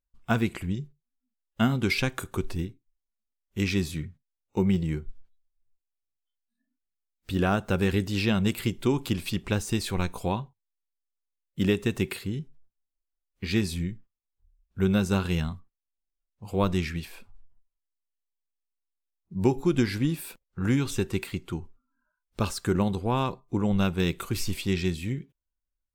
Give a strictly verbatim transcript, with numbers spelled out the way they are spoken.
Avec lui, un de chaque côté, et Jésus au milieu. Pilate avait rédigé un écriteau qu'il fit placer sur la croix. Il était écrit « Jésus, le Nazaréen, roi des Juifs ». Beaucoup de Juifs lurent cet écriteau, parce que l'endroit où l'on avait crucifié Jésus